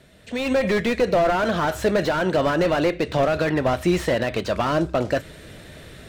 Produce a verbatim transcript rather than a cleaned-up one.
कश्मीर में ड्यूटी के दौरान हादसे में जान गंवाने वाले पिथौरागढ़ निवासी सेना के जवान पंकज